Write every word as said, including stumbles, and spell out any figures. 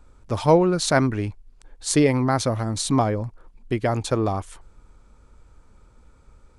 The whole assembly, seeing Mazarin smile, began to laugh.